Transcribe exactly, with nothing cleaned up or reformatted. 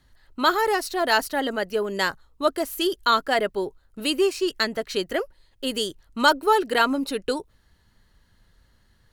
మహారాష్ట్ర రాష్ట్రాల మధ్య ఉన్న ఒక సి ఆకారపు విదేశీ అంతఃక్షేత్రం, ఇది మగ్వాల్ గ్రామం చుట్టూ